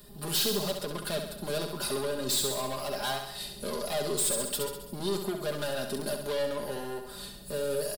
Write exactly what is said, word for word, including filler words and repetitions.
bulshadu hadda markaad magaalo ku dhaxalweynayso ama aad aad u socoto miyay ku garanayaan in abwaano oo